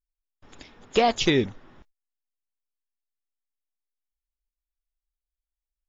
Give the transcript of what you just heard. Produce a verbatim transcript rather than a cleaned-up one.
Catch him!